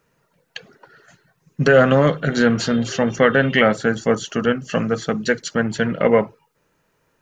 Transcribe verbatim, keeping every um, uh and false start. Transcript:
There are no exemptions from certain classes for students from the subjects mentioned above.